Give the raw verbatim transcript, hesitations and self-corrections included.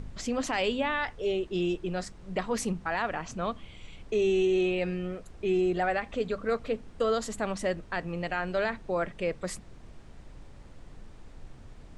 pusimos a ella y, y, y nos dejó sin palabras, ¿no? Y, y la verdad es que yo creo que todos estamos admirándola porque pues